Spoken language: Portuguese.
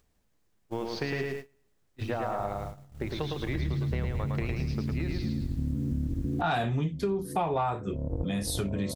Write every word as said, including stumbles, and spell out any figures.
Você já pensou sobre isso? Você tem alguma crença sobre isso? Ah, é muito falado, né, sobre